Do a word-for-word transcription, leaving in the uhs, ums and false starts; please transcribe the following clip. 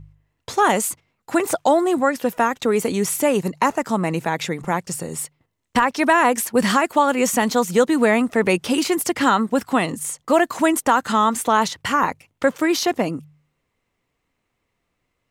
Plus, Quince only works with factories that use safe and ethical manufacturing practices. Pack your bags with high-quality essentials you'll be wearing for vacations to come with Quince. Go to quince.com slash pack for free shipping